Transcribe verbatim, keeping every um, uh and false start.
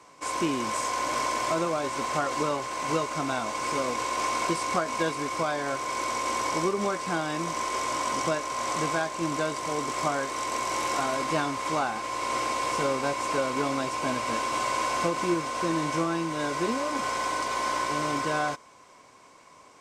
speeds. Otherwise the part will will come out. So this part does require a little more time, but the vacuum does hold the part uh, down flat. So that's the real nice benefit. Hope you've been enjoying the video, and uh,